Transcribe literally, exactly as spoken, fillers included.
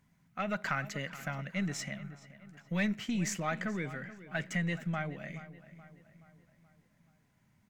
of the content found in this hymn. When peace like a river attendeth my way,